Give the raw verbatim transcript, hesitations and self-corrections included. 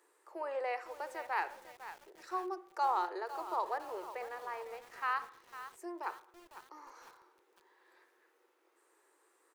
คุยเลยเขาก็จะแบบเข้ามากอดแล้วก็บอกว่าหนูเป็นอะไรไหมคะซึ่งแบบ